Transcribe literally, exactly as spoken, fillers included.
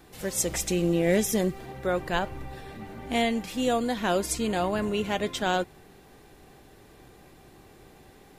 for sixteen years and broke up. And he owned the house, you know, and we had a child.